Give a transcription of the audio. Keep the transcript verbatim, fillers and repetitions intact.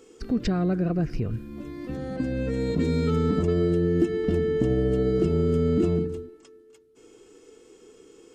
Escuchar la grabación.